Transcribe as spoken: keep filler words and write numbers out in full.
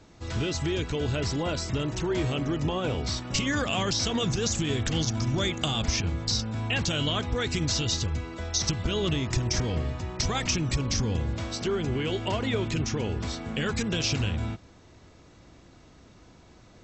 This vehicle has less than three hundred miles. Here are some of this vehicle's great options: anti-lock braking system, stability control, traction control, steering wheel audio controls, air conditioning,